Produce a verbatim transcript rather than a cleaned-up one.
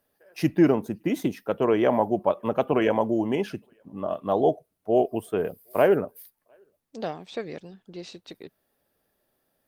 четырнадцать тысяч, которые я могу, на которые я могу уменьшить на, налог по УСН. Правильно? Да, все верно. десять